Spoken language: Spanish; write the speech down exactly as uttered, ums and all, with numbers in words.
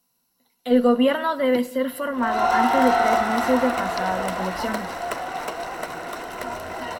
El gobierno debe ser formado antes de tres meses de pasadas las elecciones.